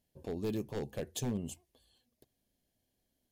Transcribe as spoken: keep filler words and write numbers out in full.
political cartoons